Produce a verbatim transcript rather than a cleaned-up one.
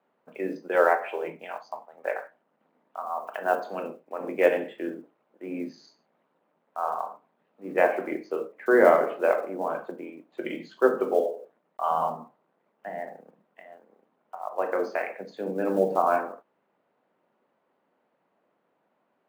is there actually, you know, something there? Um, and that's when, when we get into these um, these attributes of triage that we want it to be to be scriptable um, and and uh, like I was saying, consume minimal time.